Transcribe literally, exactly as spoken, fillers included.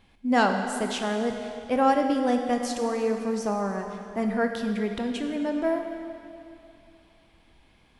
"No," said Charlotte. "It ought to be like that story of Rosara and her kindred, don't you remember?"